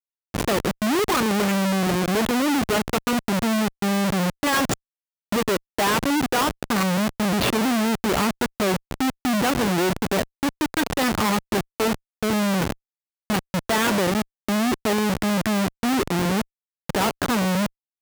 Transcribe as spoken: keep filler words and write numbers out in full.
So if you want to learn more, recommend the recipe to do your class, visit Savvy dot com and be sure to use the offer code T C W to get fifty percent off your first payment. That's Savvy,